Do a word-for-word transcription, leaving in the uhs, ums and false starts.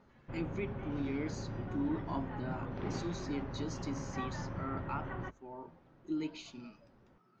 Every two years, two of the associate justice seats are up for election.